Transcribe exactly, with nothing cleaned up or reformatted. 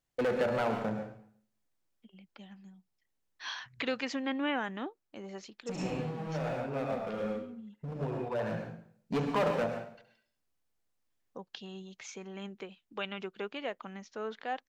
El Eternauta. El Eternauta. Creo que es una nueva, ¿no? Es así, creo Sí, que la he es visto. nueva, es nueva, pero Mm. muy buena. Y es corta. Ok, excelente. Bueno, yo creo que ya con esto, Oscar.